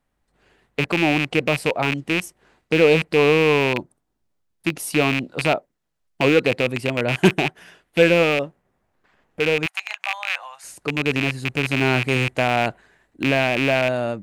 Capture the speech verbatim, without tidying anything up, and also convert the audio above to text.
Es como un qué pasó antes, pero es todo ficción. O sea, obvio que es todo ficción, ¿verdad? Pero, pero viste que el Mago de Oz, como que tiene así sus personajes, está la, la